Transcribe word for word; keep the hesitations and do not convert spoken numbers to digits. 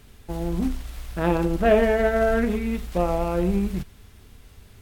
And there he spied